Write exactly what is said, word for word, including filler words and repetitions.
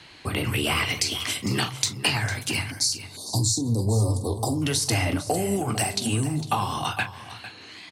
but in reality, not arrogance. And soon the world will understand all that you are.